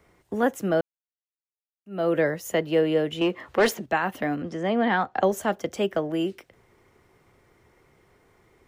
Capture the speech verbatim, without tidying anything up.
Let's motor. Motor, said Yo-Yoji. Where's the bathroom? Does anyone else have to take a leak?